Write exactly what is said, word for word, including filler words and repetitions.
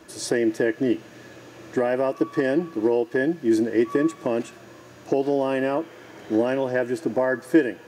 It's the same technique. Drive out the pin, the roll pin, using an eighth inch punch, pull the line out, the line will have just a barbed fitting.